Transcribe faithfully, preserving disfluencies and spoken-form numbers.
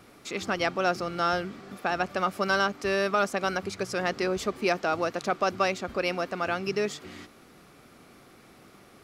És nagyjából azonnal felvettem a fonalat. Valószínűleg annak is köszönhető, hogy sok fiatal volt a csapatban, és akkor én voltam a rangidős.